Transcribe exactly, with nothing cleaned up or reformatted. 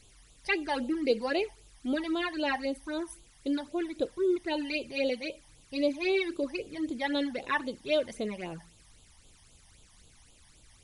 caggal dunde gore mone maɗa la renaissance ina hollita ummital leyɗele ɗe ina heewi ko heƴƴanta jananɓe arde ƴeewɗe Sénégal